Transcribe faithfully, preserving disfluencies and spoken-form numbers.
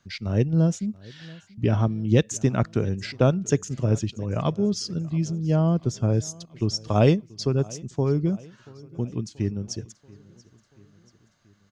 schneiden lassen. Wir haben jetzt den aktuellen Stand, sechsunddreißig neue Abos in diesem Jahr, das heißt plus drei zur letzten Folge und uns fehlen uns jetzt